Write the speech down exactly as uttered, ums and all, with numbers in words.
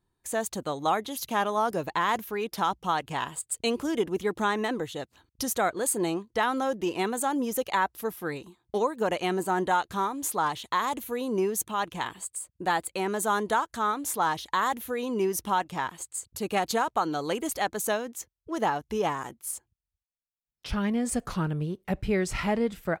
Access to the largest catalog of ad-free top podcasts included with your Prime membership. To start listening, download the Amazon Music app for free or go to amazon.com slash ad-free news podcasts. That's amazon.com slash ad-free news podcasts to catch up on the latest episodes without the ads. China's economy appears headed for